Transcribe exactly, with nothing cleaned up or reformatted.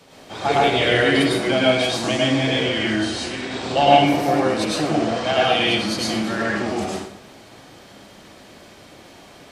Hiking areas, we've done this for many, many years. Long before it was cool. Nowadays it seems very cool.